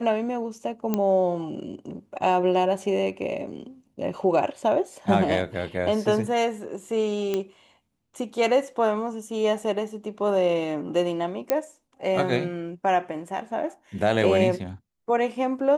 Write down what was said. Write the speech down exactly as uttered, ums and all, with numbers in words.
Bueno, a mí me gusta como mm, hablar así de que mm, de jugar, ¿sabes? Ah, ok, ok, ok, sí, sí. Entonces, si, si quieres, podemos así hacer ese tipo de, de dinámicas Ok, em, para pensar, ¿sabes? dale, Eh, buenísimo. por ejemplo,